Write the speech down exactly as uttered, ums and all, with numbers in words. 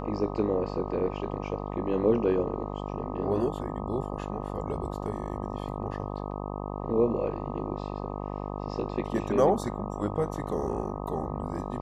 Exactement, ouais, c'est ça que t'avais acheté ton short, qui est bien moche d'ailleurs, mais bon, si tu l'aimes bien. Ouais, non, ça, il est beau, franchement, faire de la boxe taille, il est magnifique mon short. Ouais, bah, il est beau aussi, ça. Si ça te fait kiffer. Ce qui était marrant, c'est qu'on pouvait pas, tu sais, quand, quand on nous avait dit